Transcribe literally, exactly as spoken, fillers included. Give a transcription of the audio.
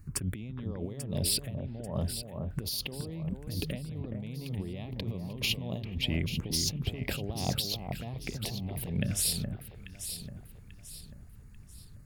to be in your awareness anymore, the story and any remaining reactive emotional energy will simply collapse back into nothingness.